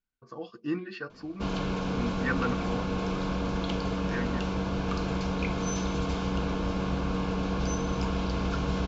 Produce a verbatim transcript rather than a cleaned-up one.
ist auch ähnlich erzogen und wir haben dann auch reagiert.